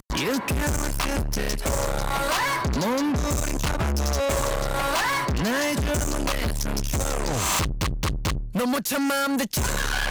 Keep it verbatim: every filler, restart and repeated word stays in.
You can resist it. 몸부림 잡아도 나의 젊은 내 삼촌 너 못 참아 I'm the